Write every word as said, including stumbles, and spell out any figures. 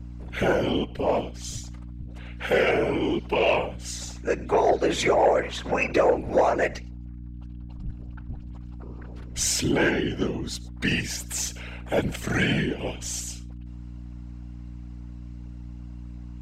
Help us. Help us. The gold is yours. We don't want it. Slay those beasts and free us.